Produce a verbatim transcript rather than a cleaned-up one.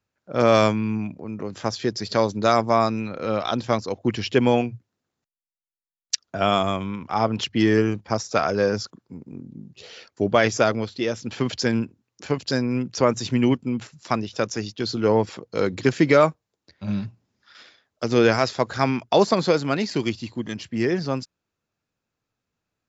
ähm, und, und fast vierzigtausend da waren. Äh, anfangs auch gute Stimmung. Ähm, Abendspiel, passte alles. Wobei ich sagen muss, die ersten fünfzehn, fünfzehn, zwanzig Minuten fand ich tatsächlich Düsseldorf äh, griffiger. Mhm. Also der H S V kam ausnahmsweise mal nicht so richtig gut ins Spiel, sonst